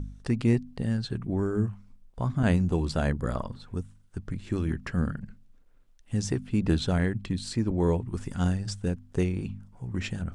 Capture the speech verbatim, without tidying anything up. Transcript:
to get, as it were, behind those eyebrows with the peculiar turn, as if he desired to see the world with the eyes that they overshadow.